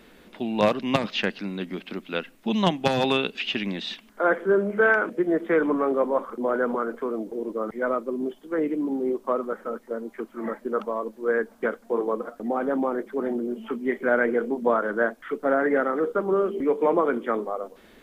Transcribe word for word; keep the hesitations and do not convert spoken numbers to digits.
pulları nağd şəklində götürüblər. Bununla bağlı fikriniz? Əslində bir neçə il bundan qabaq maliyyə monitorinq orqanı yaradılmışdı və iyirmi mindən yuxarı vəsaitlərin köçürülməsi ilə bağlı bu və digər formada maliyyə monitorinqinin subyektləri əgər bu barədə şübhələri yaranırsa bunu yoxlamaq imkanları var.